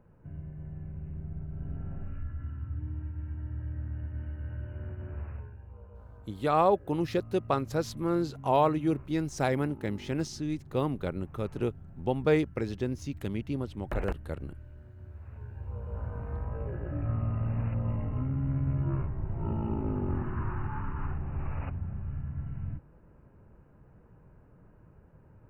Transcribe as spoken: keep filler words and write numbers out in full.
یہِ آو کنۄہ شیتھ تہٕ پنژہَس منٛز آل یورپین سائمن کمیشنس سۭتۍ کٲم کرنہٕ خٲطرٕ بمبئی پریزیڈنسی کمیٹی منٛز مقرر کرنہٕ۔